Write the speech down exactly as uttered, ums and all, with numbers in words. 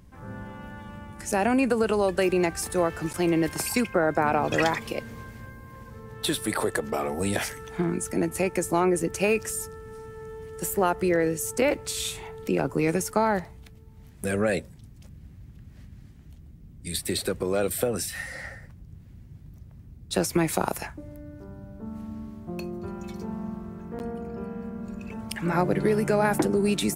Because I don't need the little old lady next door complaining to the super about all the racket. Just be quick about it, will ya? Oh, it's gonna take as long as it takes. The sloppier the stitch, the uglier the scar. That right. You stitched up a lot of fellas. Just my father. Ma would really go after Luigi's